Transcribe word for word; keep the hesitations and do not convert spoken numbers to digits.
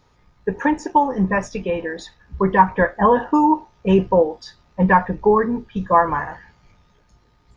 The principal investigators were Doctor Elihu A. Bolt and Doctor Gordon P. Garmire.